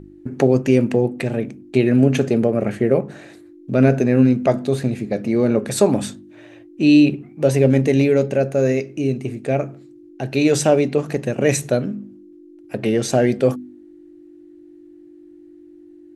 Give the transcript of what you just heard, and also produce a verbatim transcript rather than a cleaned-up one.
poco tiempo, que requieren mucho tiempo, me refiero, van a tener un impacto significativo en lo que somos. Y básicamente el libro trata de identificar aquellos hábitos que te restan, aquellos hábitos